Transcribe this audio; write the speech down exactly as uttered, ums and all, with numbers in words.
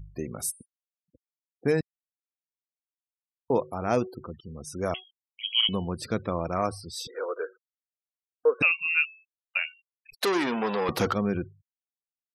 ています。天を洗うと書きますが、その持ち方を表す仕様です。というものを高める